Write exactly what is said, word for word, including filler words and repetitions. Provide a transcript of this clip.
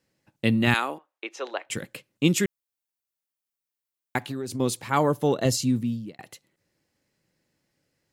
And now it's electric. Introducing Acura's most powerful S U V yet.